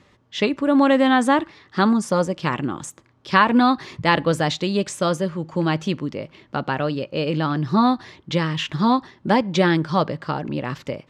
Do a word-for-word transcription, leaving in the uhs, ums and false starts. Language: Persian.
شیپور مورد نظر همون ساز کرناست. کرنا در گذشته یک ساز حکومتی بوده و برای اعلانها، جشنها و جنگها به کار می رفته.